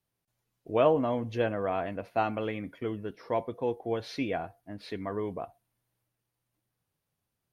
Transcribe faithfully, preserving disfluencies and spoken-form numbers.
Well-known genera in the family include the tropical "Quassia" and "Simaruba".